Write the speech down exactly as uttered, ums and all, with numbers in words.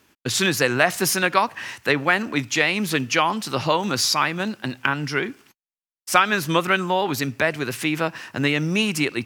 As soon as they left the synagogue, they went with James and John to the home of Simon and Andrew. Simon's mother-in-law was in bed with a fever, and they immediately